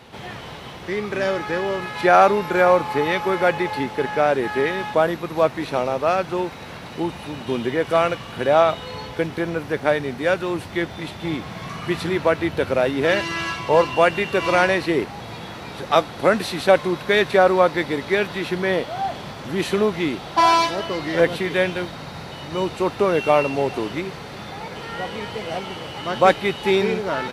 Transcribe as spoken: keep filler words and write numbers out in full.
तीन ड्राइवर थे, वो चारों ड्राइवर थे। कोई गाड़ी ठीक करके आ रहे थे पानीपत वापिस आना था, जो उस धुंध के कारण खड़ा कंटेनर दिखाई नहीं दिया, जो उसके इसकी पिछली बॉडी टकराई है और बॉडी टकराने से अब फ्रंट शीशा टूट के चारों आगे गिर गए, जिसमें विष्णु की मौत होगी। एक्सीडेंट में चोटों के कारण मौत होगी, बाकी तीन